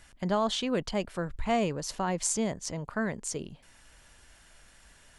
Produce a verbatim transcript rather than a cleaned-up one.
and all she would take for pay was five cents in currency.